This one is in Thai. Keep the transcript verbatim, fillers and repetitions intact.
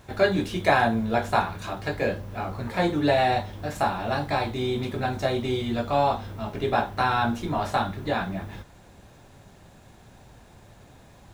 ก็อยู่ที่การรักษาครับถ้าเกิดคนไข้ดูแลรักษาร่างกายดีมีกำลังใจดีแล้วก็ปฏิบัติตามที่หมอสั่งทุกอย่างเนี่ย